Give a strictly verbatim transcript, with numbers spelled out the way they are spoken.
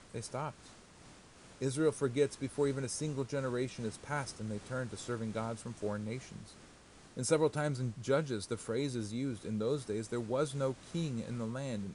They stopped. Israel forgets before even a single generation is passed, and they turn to serving gods from foreign nations. And several times in Judges, the phrase is used, in those days there was no king in the land, and